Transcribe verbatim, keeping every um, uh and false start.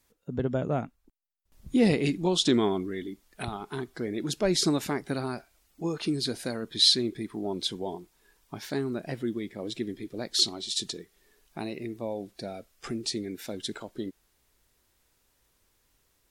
a bit about that? Yeah, it was demand, really, uh, at Glyn. It was based on the fact that I, working as a therapist, seeing people one-to-one, I found that every week I was giving people exercises to do, and it involved uh, printing and photocopying.